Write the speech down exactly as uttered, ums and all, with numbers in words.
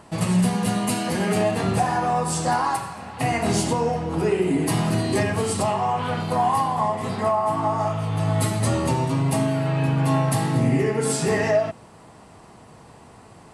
And the battle stopped and the smoke cleared. It was falling from the ground. It was here.